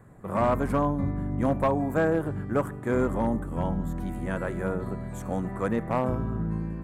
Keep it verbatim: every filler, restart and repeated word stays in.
Braves gens n'ont pas ouvert leur cœur en grand, ce qui vient d'ailleurs, ce qu'on ne connaît pas.